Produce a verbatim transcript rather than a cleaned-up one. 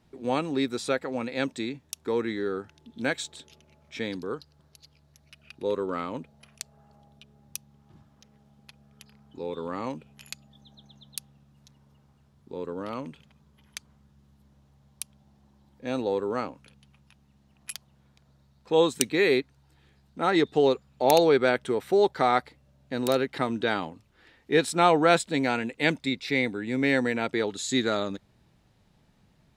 one, leave the second one empty, go to your next chamber, load around, load around, load around, and load around. Close the gate. Now you pull it all the way back to a full cock and let it come down. It's now resting on an empty chamber. You may or may not be able to see that on the